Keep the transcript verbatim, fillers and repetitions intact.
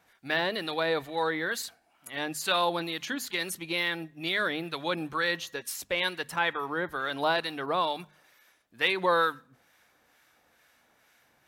men in the way of warriors. And so when the Etruscans began nearing the wooden bridge that spanned the Tiber River and led into Rome, they were